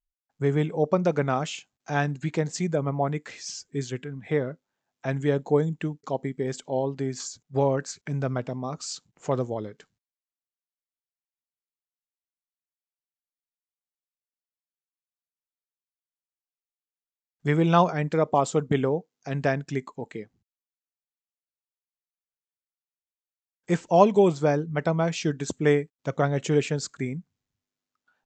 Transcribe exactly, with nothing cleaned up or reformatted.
We will open the ganache and we can see the mnemonics is written here, and we are going to copy paste all these words in the MetaMask for the wallet. We will now enter a password below and then click OK. If all goes well, MetaMask should display the congratulations screen.